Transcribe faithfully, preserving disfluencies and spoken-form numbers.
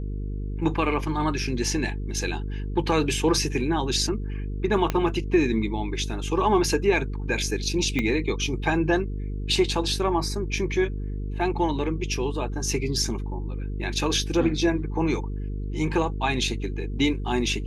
Bu paragrafın ana düşüncesi ne mesela? Bu tarz bir soru stiline alışsın. Bir de matematikte dediğim gibi on beş tane soru ama mesela diğer dersler için hiçbir gerek yok. Şimdi fenden bir şey çalıştıramazsın çünkü fen konuların birçoğu zaten sekizinci sınıf konuları. Yani çalıştırabileceğin bir konu yok. İnkılap aynı şekilde, din aynı şekilde.